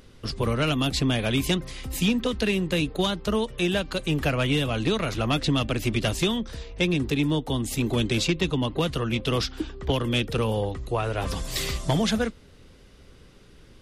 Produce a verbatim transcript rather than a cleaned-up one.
Por hora la máxima de Galicia, ciento treinta y cuatro en, la, en Carballé de Valdeorras. La máxima precipitación en Entrimo con cincuenta y siete coma cuatro litros por metro cuadrado. Vamos a ver